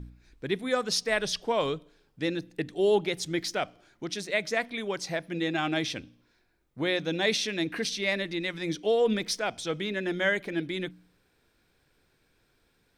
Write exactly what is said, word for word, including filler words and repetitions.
But if we are the status quo, then it, it all gets mixed up, which is exactly what's happened in our nation, where the nation and Christianity and everything's all mixed up. So being an American and being a